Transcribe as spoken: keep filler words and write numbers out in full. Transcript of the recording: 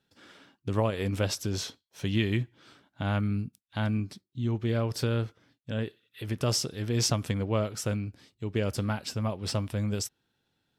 the right investors for you, um, and you'll be able to, you know, if it does, if it is something that works, then you'll be able to match them up with something that's